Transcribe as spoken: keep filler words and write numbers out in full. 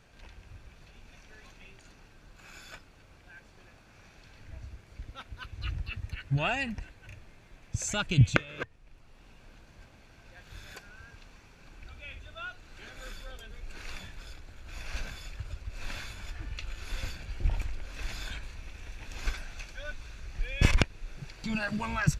What? Suck it, Jay. Okay, Jim up. Camera's running. Good. Good. Doing that one last